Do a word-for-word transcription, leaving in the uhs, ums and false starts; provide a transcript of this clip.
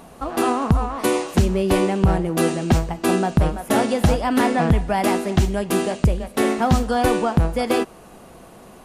See me in the morning with a mop back on my face. So you see I'm a lonely bride, and you know you got taste. I won't go to work today.